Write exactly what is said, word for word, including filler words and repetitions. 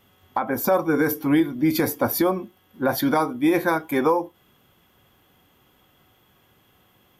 A pesar de destruir dicha estación, la Ciudad Vieja quedó